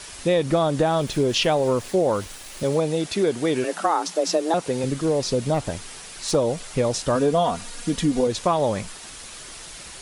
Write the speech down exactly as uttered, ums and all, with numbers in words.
They had gone down to a shallower ford, and when they two had waded across, they said nothing and the girl said nothing. So, Hale started on, the two boys following.